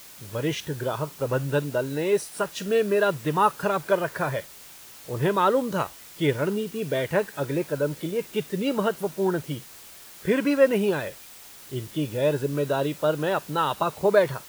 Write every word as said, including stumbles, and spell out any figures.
वरिष्ठ ग्राहक प्रबंधन दल ने सच में मेरा दिमाग खराब कर रखा है। उन्हें मालूम था कि रणनीति बैठक अगले कदम के लिए कितनी महत्वपूर्ण थी, फिर भी वे नहीं आए। इनकी गैर जिम्मेदारी पर मैं अपना आपा खो बैठा।